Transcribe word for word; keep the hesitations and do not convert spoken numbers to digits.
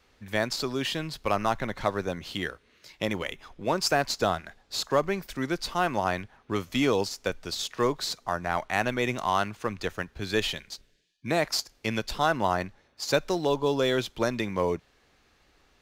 advanced solutions, but I'm not going to cover them here. Anyway, once that's done, scrubbing through the timeline reveals that the strokes are now animating on from different positions. Next, in the timeline, set the logo layer's blending mode